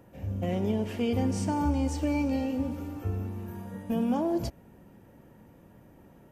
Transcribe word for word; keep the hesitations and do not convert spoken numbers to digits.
And your freedom song is ringing. No more